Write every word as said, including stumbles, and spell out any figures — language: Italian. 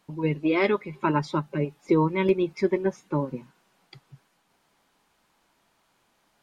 Guerriero che fa la sua apparizione all'inizio della storia.